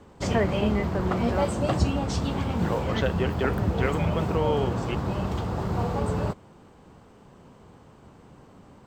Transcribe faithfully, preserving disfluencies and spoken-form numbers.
No, o sea, yo, yo, yo lo que me encuentro